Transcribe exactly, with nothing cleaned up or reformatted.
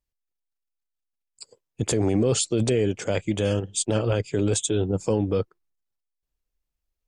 It took me most of the day to track you down. It's not like you're listed in the phone book.